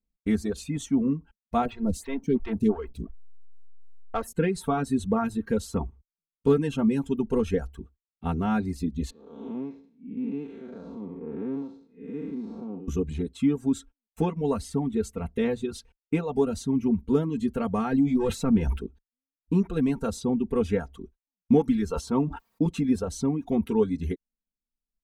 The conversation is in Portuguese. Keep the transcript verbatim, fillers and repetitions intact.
Exercício um, página cento e oitenta e oito. As três fases básicas são: planejamento do projeto, análise de os objetivos, formulação de estratégias, elaboração de um plano de trabalho e orçamento, implementação do projeto, mobilização, utilização e controle de recursos.